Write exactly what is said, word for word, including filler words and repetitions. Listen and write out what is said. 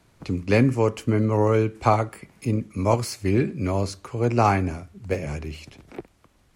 dem Glenwood Memorial Park in Mooresville, North Carolina, beerdigt.